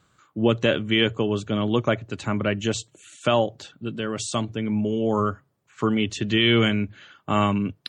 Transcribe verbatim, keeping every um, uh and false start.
what that vehicle was going to look like at the time, but I just felt that there was something more for me to do. And um,